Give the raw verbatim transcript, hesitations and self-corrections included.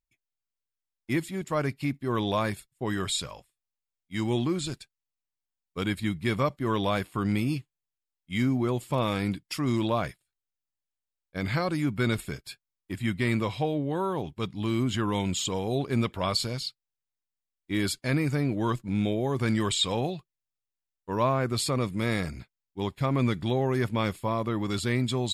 If you try to keep your life for yourself, you will lose it. But if you give up your life for me, you will find true life. And how do you benefit if you gain the whole world but lose your own soul in the process? Is anything worth more than your soul? For I, the Son of Man, will come in the glory of my Father with his angels,